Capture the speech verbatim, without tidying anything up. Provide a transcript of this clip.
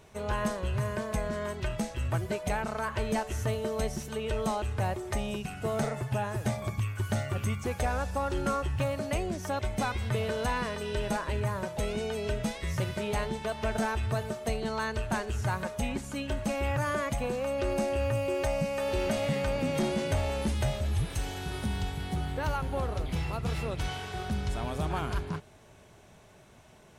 kelangan pendekar rakyat sing wis lilo dadi korban dicegal kono kene sebab belani rakyate sing dianggap ora penting lan tansah disingkirake. Dalang Pur, matur suwun. Sama-sama.